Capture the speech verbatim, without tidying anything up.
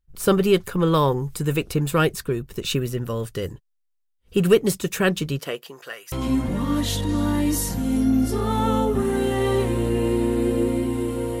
somebody had come along to the victims' rights group that she was involved in. He'd witnessed a tragedy taking place. You washed my sins away.